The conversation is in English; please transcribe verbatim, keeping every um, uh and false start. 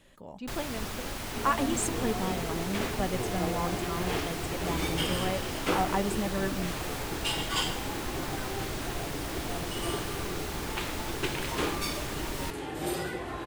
Cool. Do you play an instrument? Uh, I used to play violin, but it's been a long time. I'd like to get back into it. Uh, I was never...